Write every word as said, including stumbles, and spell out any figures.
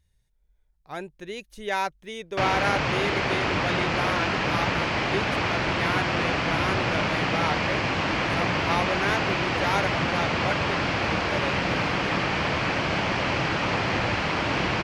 अंतरिक्ष यात्री द्वारा देल गेल बलिदान आ अंतरिक्ष अभियानमे प्राण गमयबाक सम्भावनाक विचार हमरा बड्ड दुःखित करैत अछि।